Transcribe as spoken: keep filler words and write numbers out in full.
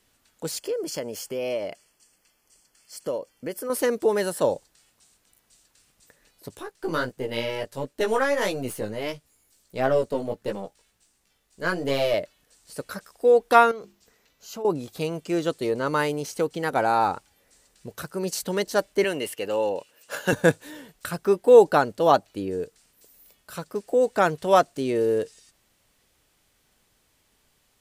こう四間飛車にしてちょっと別の戦法を目指そう。そうパックマンってね取ってもらえないんですよね、やろうと思っても。なんでちょっと角交換将棋研究所という名前にしておきながらもう角道止めちゃってるんですけど角交換とはっていう角交換とはっていう